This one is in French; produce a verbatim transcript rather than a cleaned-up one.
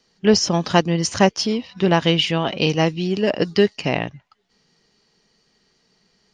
Le centre administratif de la région est la ville de Cairns.